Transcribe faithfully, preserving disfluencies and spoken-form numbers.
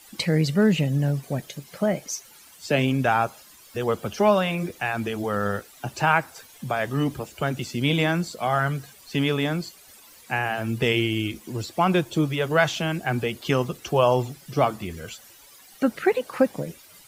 Terry's version of what took place. Saying that they were patrolling and they were attacked by a group of twenty civilians, armed civilians, and they responded to the aggression and they killed twelve drug dealers. But pretty quickly,